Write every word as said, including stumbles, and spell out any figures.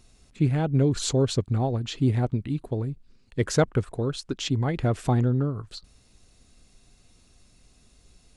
He had no source of knowledge he hadn't equally, except, of course, that she might have finer nerves.